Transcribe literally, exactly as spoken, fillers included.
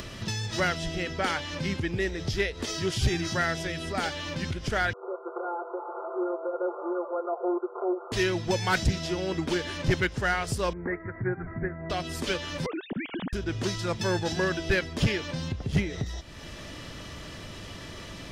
Rhymes you can't buy, even in the jet. Your shitty rhymes ain't fly. You can try to still what my D J on the whip. Give a crowd something, make it feel the spit, start to spill. To the bleachers, I prefer a murder, death, kill. Yeah.